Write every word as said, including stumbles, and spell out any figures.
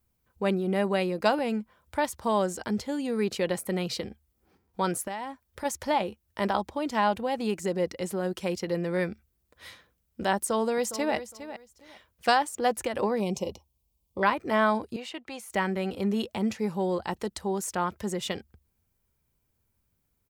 When you know where you're going, press pause until you reach your destination. Once there, press play, and I'll point out where the exhibit is located in the room. That's all there is to it. First, let's get oriented. Right now, you should be standing in the entry hall at the tour start position.